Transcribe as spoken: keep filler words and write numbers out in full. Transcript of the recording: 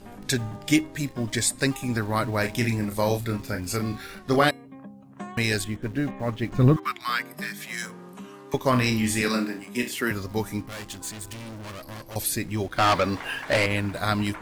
to get people just thinking the right way, getting involved in things. And the way me is you could do projects a little bit like if you book on Air New Zealand and you get through to the booking page and says, do you want to offset your carbon? And um, you